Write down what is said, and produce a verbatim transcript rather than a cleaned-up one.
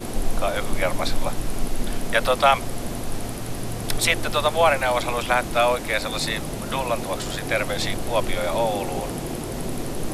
joku kermasilla. Ja tota, sitten tota vuorineuvos halusi lähettää oikein sellaisia dullantuoksuisia terveisiä Kuopioon ja Ouluun.